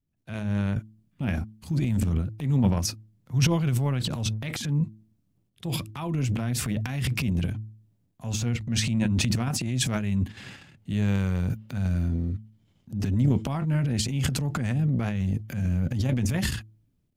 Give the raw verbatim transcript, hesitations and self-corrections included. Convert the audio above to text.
Uh, nou ja, goed invullen. Ik noem maar wat. Hoe zorg je ervoor dat je als exen toch ouders blijft voor je eigen kinderen? Als er misschien een situatie is waarin je uh, de nieuwe partner is ingetrokken. Hè, bij, uh, jij bent weg